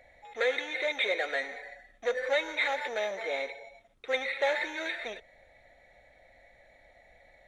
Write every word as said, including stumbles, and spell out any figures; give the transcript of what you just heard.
Ladies and gentlemen, the plane has landed. Please fasten your seat.